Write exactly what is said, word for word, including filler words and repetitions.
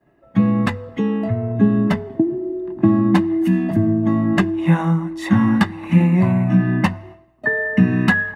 여전히